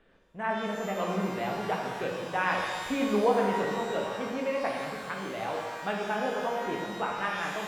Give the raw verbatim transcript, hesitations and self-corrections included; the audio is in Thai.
หน้าที่นักแสดงเรารู้อยู่แล้วทุกอย่างมันเกิดขึ้นได้ที่รู้ว่ามันมีส่วนที่ต้องเกิดที่ที่ไม่ได้ใส่อย่างนั้นทุกครั้งอยู่แล้วมันมีครั้งที่เราต้องเปลี่ยนต้องปรับหน้างานต้อง